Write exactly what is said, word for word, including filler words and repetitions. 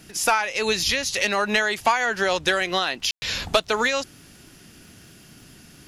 thought it was just an ordinary fire drill during lunch. But the real